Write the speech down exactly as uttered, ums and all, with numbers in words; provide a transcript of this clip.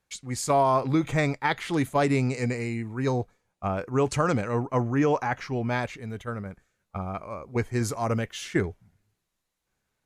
we saw Liu Kang actually fighting in a real, uh, real tournament, a, a real actual match in the tournament uh, uh, with his Automix shoe.